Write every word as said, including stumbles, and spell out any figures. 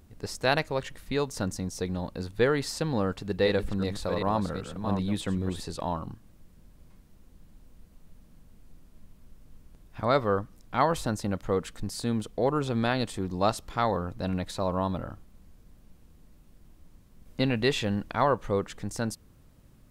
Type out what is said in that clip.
The static electric field sensing signal is very similar to the data from the accelerometer when the user moves his arm. However, our sensing approach consumes orders of magnitude less power than an accelerometer. In addition, our approach can sense